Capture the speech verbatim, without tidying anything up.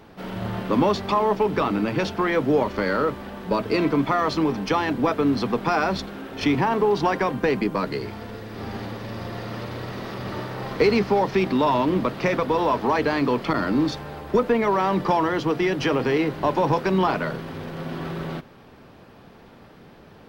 The most powerful gun in the history of warfare, but in comparison with giant weapons of the past, she handles like a baby buggy. eighty-four feet long, but capable of right-angle turns, whipping around corners with the agility of a hook and ladder.